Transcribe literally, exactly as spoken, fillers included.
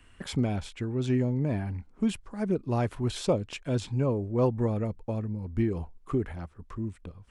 Master was a young man whose private life was such as no well-brought-up automobile could have approved of.